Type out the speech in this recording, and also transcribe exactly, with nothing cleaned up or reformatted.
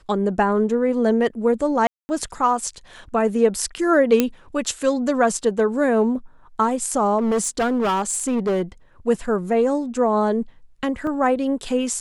on the boundary limit where the light was crossed by the obscurity which filled the rest of the room, I saw Miss Dunross seated, with her veil drawn and her writing case